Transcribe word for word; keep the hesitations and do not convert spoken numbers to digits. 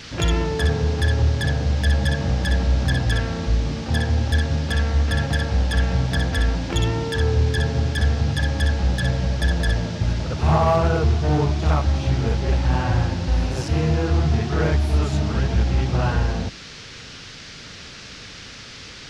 The pot of pork chop you left behind has given me breakfast and rendered me blind.